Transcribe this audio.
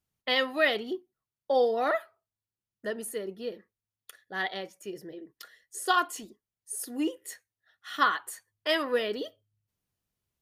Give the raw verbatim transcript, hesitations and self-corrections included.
and ready, or let me say it again. A lot of adjectives maybe. Salty, sweet, hot, and ready.